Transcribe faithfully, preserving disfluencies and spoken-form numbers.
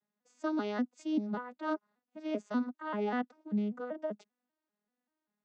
समय चीनबाट रेशम आयात हुने गर्दछ।